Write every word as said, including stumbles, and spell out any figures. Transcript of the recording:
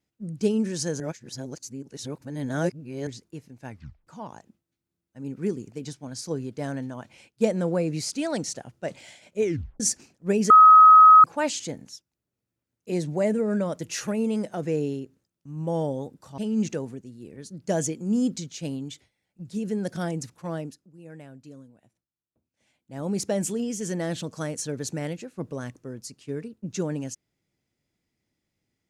dangerous as rushers, let's the if in fact you're caught. I mean, really, they just want to slow you down and not get in the way of you stealing stuff. But it raises questions, is whether or not the training of a mall changed over the years. Does it need to change given the kinds of crimes we are now dealing with? Naomi Spence-Lees is a National Client Service Manager for Blackbird Security, joining us.